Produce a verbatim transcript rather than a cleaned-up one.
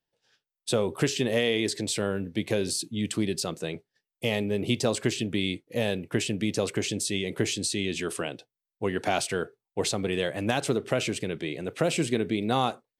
So Christian A is concerned because you tweeted something, and then he tells Christian B, and Christian B tells Christian C, and Christian C is your friend or your pastor or somebody there. And that's where the pressure is going to be. And the pressure is going to be not